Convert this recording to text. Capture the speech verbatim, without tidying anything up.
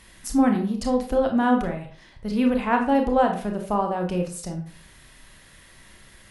This morning he told Philip Mowbray that he would have thy blood for the fall thou gavest him.